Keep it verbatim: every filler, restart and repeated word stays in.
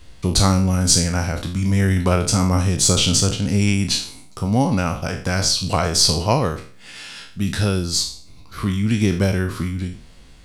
timeline saying I have to be married by the time I hit such and such an age. Come on now. Like, that's why it's so hard. Because for you to get better, for you to